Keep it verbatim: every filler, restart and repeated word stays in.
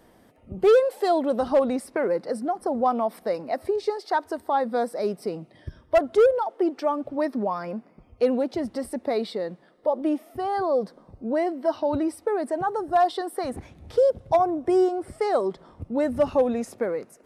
Being filled with the Holy Spirit is not a one-off thing. Ephesians chapter five verse eighteen. But do not be drunk with wine, in which is dissipation, but be filled with the Holy Spirit. Another version says, keep on being filled with the Holy Spirit.